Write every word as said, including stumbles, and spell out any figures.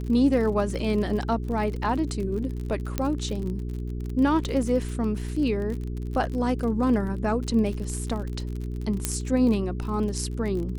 Neither was in an upright attitude, but crouching, not as if from fear, but like a runner about to make a start, and straining upon the spring.